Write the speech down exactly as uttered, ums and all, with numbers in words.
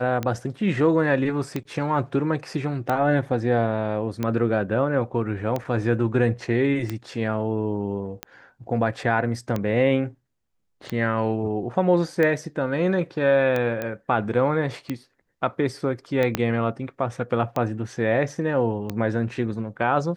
Era bastante jogo, né? Ali você tinha uma turma que se juntava, né? Fazia os madrugadão, né? O Corujão fazia do Grand Chase, tinha o, o Combate Arms também. Tinha o, o famoso C S também, né? Que é padrão, né? Acho que a pessoa que é gamer, ela tem que passar pela fase do C S, né? Os mais antigos, no caso.